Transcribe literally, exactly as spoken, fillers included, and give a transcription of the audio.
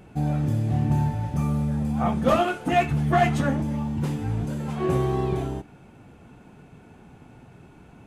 I'm gonna take a freight train